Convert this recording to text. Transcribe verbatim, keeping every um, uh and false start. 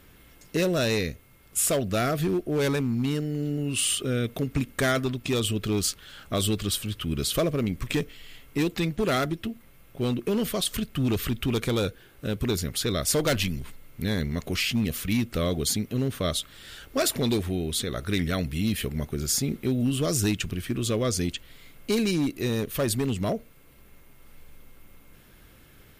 ela é saudável ou ela é menos uh, complicada do que as outras, as outras frituras? Fala para mim, porque eu tenho por hábito, quando eu não faço fritura, fritura aquela, uh, por exemplo, sei lá, salgadinho, né, uma coxinha frita, algo assim, eu não faço. Mas quando eu vou, sei lá, grelhar um bife, alguma coisa assim, eu uso azeite, eu prefiro usar o azeite. Ele uh, faz menos mal?